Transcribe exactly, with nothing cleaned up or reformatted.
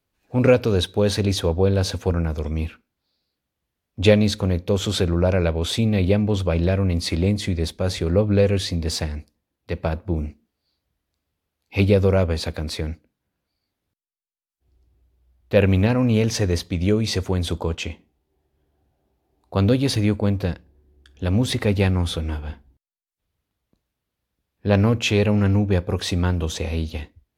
Un rato después, él y su abuela se fueron a dormir. Janice conectó su celular a la bocina y ambos bailaron en silencio y despacio Love Letters in the Sand, de Pat Boone. Ella adoraba esa canción. Terminaron y él se despidió y se fue en su coche. Cuando ella se dio cuenta, la música ya no sonaba. La noche era una nube aproximándose a ella.